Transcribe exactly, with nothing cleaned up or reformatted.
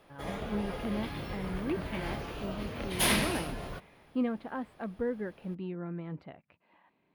When you connect and reconnect over through the mind. You know, to us, a burger can be romantic.